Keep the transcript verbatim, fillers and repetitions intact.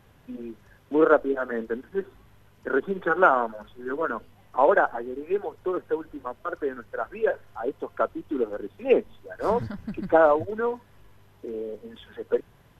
y muy rápidamente. Entonces, recién charlábamos, y digo, bueno, ahora agreguemos toda esta última parte de nuestras vidas a estos capítulos de resiliencia, ¿no? Que cada uno, eh, en sus experiencias